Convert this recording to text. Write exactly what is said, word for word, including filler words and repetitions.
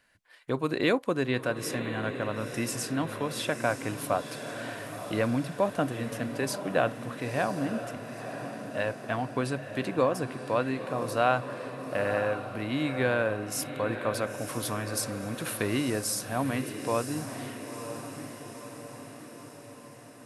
Eu pode eu poderia estar disseminando aquela notícia se não fosse checar aquele fato. E é muito importante a gente sempre ter esse cuidado, porque realmente é é uma coisa perigosa que pode causar, eh, brigas, pode causar confusões, assim, muito feias, realmente pode